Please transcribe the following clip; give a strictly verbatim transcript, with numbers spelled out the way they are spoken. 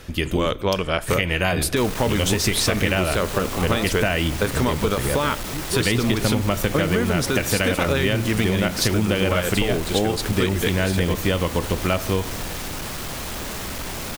work, a lot of effort, general, and still probably no sé si exagerada, pero que está ahí. They've come up with a flat system. ¿Veis que estamos más cerca de una tercera guerra mundial, de una segunda guerra fría o de un final negociado a corto plazo?